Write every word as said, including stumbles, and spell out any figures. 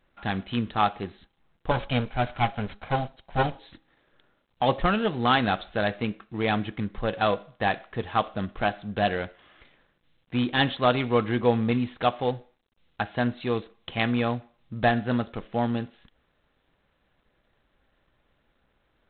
Time team talk is post-game press conference quotes. Alternative lineups that I think Riamju can put out that could help them press better. The Ancelotti-Rodrigo mini-scuffle, Asensio's cameo, Benzema's performance.